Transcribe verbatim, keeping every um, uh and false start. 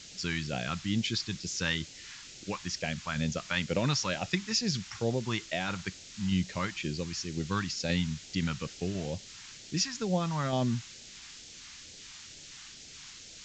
Zuze. I'd be interested to see what this game plan ends up being. But honestly, I think this is probably out of the new coaches. Obviously, we've already seen Dimmer before. This is the one where I'm